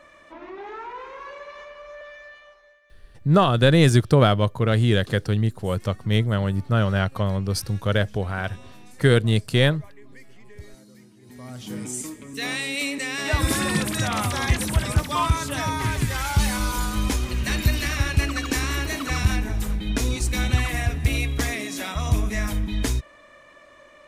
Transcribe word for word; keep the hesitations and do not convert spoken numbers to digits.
Na, de nézzük tovább akkor a híreket, hogy mik voltak még, mert hogy itt nagyon elkanadoztunk a repohár környékén.